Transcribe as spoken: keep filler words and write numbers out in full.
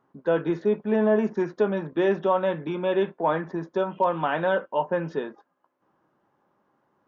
The disciplinary system is based on a demerit point system for minor offences.